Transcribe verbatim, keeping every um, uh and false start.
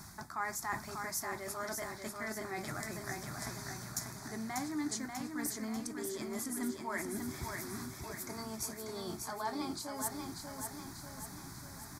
of cardstock paper, so it is a little bit thicker than regular paper. The measurements your paper is going to need to be, and this is important, it's going to need to be eleven inches